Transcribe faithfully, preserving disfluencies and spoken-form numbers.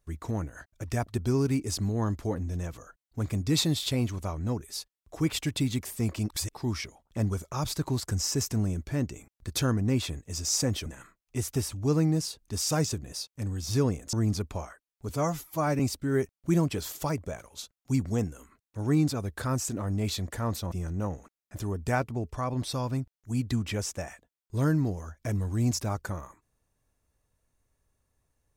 Recorner. Adaptability is more important than ever. When conditions change without notice, quick strategic thinking is crucial. And with obstacles consistently impending, determination is essential. It's this willingness, decisiveness, and resilience Marines apart. With our fighting spirit, we don't just fight battles, we win them. Marines are the constant our nation counts on the unknown. And through adaptable problem solving, we do just that. Learn more at marines dot com.